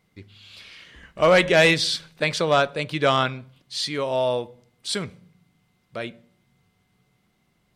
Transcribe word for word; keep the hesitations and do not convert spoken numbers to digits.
All right, guys. Thanks a lot. Thank you, Don. See you all soon. Bye.